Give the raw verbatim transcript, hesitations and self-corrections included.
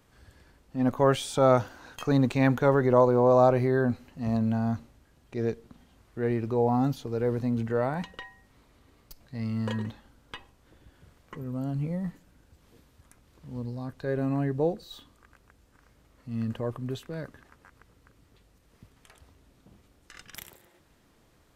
And of course, uh, clean the cam cover, get all the oil out of here, and uh, get it ready to go on so that everything's dry. And put it on here. A little Loctite on all your bolts, and torque them just back.